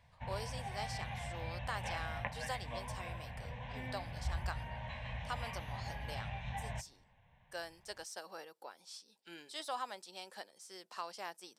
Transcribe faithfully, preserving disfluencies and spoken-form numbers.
我也是一直在想说，大家就是在里面参与每个运动的香港人，他们怎么衡量自己跟这个社会的关系？嗯，就是说他们今天可能是抛下自己